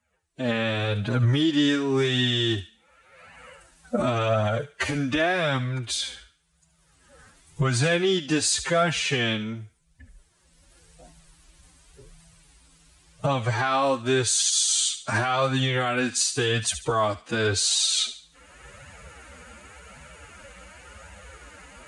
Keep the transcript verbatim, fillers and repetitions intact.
and immediately uh, condemned was any discussion of how this, how the United States brought this